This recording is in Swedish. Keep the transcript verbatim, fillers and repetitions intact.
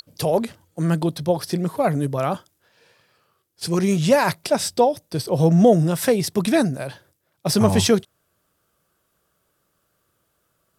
tag, om jag går tillbaka till mig själv nu bara, så var det ju en jäkla status att ha många Facebook-vänner. Alltså man ja. försökte